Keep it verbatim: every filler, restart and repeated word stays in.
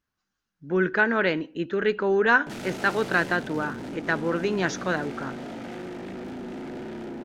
Vulcanoren iturriko ura ez dago tratatua eta burdin asko dauka.